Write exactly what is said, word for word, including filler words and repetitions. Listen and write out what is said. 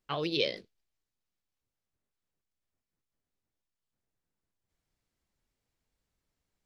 导演。